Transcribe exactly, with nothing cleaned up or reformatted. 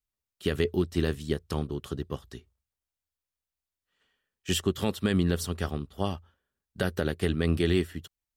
qui avait ôté la vie à tant d'autres déportés. Jusqu'au trente mai mille neuf cent quarante-trois, date à laquelle Mengele fut